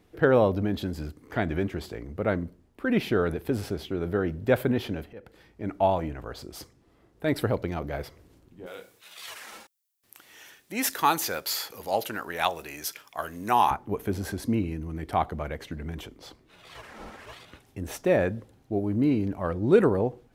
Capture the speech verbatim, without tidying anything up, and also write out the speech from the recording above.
Parallel dimensions is kind of interesting, but I'm pretty sure that physicists are the very definition of hip in all universes. Thanks for helping out, guys. You got it. These concepts of alternate realities are not what physicists mean when they talk about extra dimensions. Instead, what we mean are literal